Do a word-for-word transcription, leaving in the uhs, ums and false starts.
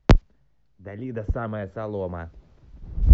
dalida самая солома